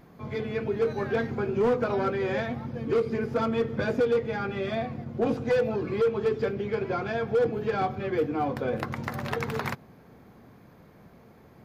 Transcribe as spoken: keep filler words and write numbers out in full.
के लिए मुझे प्रोजेक्ट मंजूर करवाने हैं, जो सिरसा में पैसे लेके आने हैं, उसके लिए मुझे चंडीगढ़ जाना है, वो मुझे आपने भेजना होता है।